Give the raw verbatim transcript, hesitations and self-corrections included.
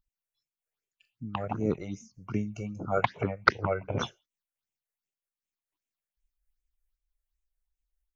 Maria is bringing her friend Walter.